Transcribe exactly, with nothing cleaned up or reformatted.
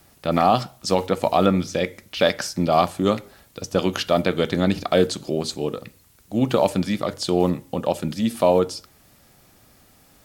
Danach sorgte vor allem Zach Jackson dafür, dass der Rückstand der Göttinger nicht allzu groß wurde. Gute Offensivaktionen und Offensivfouls